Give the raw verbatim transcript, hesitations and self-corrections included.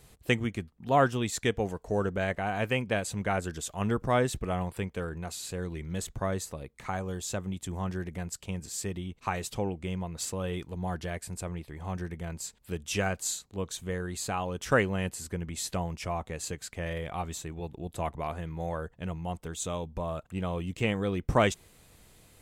I think we could largely skip over quarterback. I, I think that some guys are just underpriced, but I don't think they're necessarily mispriced. Like Kyler, seventy-two hundred against Kansas City, highest total game on the slate. Lamar Jackson, seventy-three hundred against the Jets, looks very solid. Trey Lance is going to be stone chalk at six K. Obviously, we'll we'll talk about him more in a month or so, but you know you can't really price